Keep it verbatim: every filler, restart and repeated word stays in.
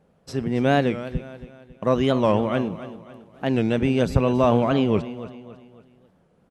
بن مالك رضي الله عنه أن النبي صلى الله عليه وسلم